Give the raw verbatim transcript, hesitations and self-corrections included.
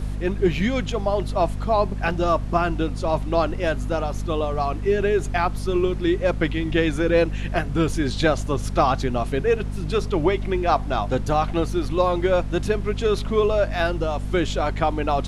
in huge amounts of cob and the abundance of non-ads that are still around. It is absolutely epic in K Z N, and this is just the starting of it. It's just awakening up now. The darkness is longer, the temperature is cooler, and the fish are coming out